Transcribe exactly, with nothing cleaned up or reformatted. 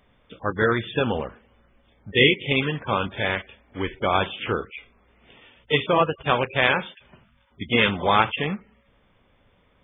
are very similar. They came in contact with God's church. They saw the telecast, began watching,